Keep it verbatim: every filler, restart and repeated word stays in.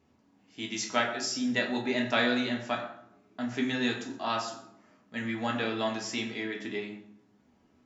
He described a scene that will be entirely unfamiliar to us when we wander along the same area today.